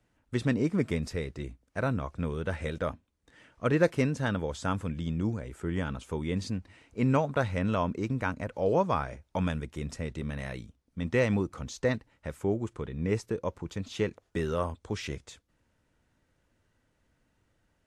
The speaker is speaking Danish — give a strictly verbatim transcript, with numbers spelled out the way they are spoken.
Hvis man ikke vil gentage det, er der nok noget, der halter. Og det, der kendetegner vores samfund lige nu, er ifølge Anders Fogh Jensen en norm, der handler om ikke engang at overveje, om man vil gentage det, man er i, men derimod konstant have fokus på det næste og potentielt bedre projekt.